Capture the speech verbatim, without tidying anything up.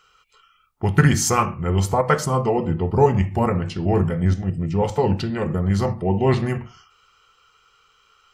Pod tri. San. Nedostatak sna dovodi do brojnih poremećaja u organizmu, između ostalog čini organizam podložnim